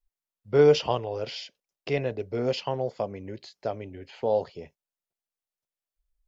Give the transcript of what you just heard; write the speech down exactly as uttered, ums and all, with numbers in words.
Beurshannelers kinne de beurshannel fan minút ta minút folgje.